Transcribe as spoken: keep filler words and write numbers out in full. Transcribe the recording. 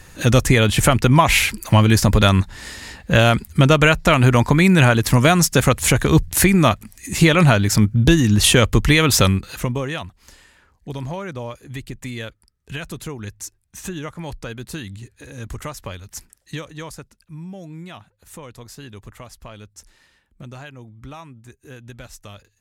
daterad tjugofemte mars om man vill lyssna på den. Men där berättar han hur de kom in i det här lite från vänster för att försöka uppfinna hela den här liksom bilköpupplevelsen från början. Och de har idag, vilket är rätt otroligt, fyra komma åtta i betyg på Trustpilot. Jag, jag har sett många företagssidor på Trustpilot, men det här är nog bland det bästa